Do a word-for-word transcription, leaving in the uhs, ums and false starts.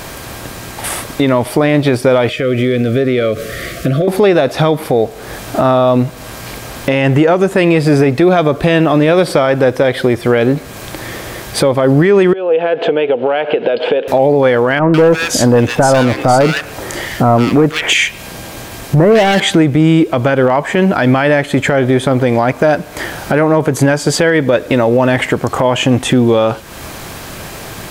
you know, flanges that I showed you in the video, and hopefully that's helpful. Um, and the other thing is, is they do have a pin on the other side that's actually threaded. So if I really, really had to make a bracket that fit all the way around this and then sat on the side, um, which may actually be a better option. I might actually try to do something like that. I don't know if it's necessary, but you know, one extra precaution to uh,